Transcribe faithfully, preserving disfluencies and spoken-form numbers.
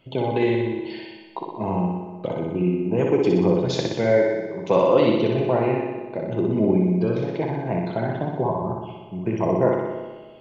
Trong đêm, ờ, tại vì nếu có trường hợp nó xảy ra vỡ gì trên máy bay á, ảnh hưởng mùi đến mấy cái hàng hóa khác của họ, nhiều khi họ rất